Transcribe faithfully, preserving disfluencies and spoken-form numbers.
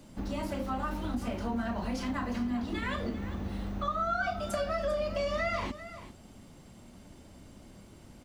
เกียร์เซฟอร่าฝรั่งเศสโทรมาบอกให้ฉันไปทำงานที่นั่นโอ้ยดีใจมากเลยแก